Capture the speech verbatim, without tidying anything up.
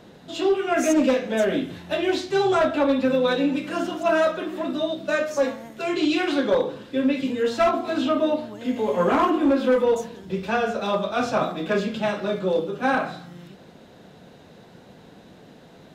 Children are going to get married, and you're still not coming to the wedding because of what happened for those, that's like thirty years ago. You're making yourself miserable, people around you miserable, because of asa, because you can't let go of the past.